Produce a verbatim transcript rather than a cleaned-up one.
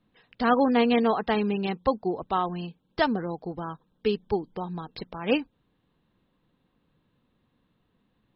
ဒါကိုနိုင်ငံတော်အတိုင်ပင်ခံပုဂ္ဂိုလ်အပါအဝင်တပ်မတော်ကိုပါပေးပို့သွားမှာဖြစ်ပါတယ်။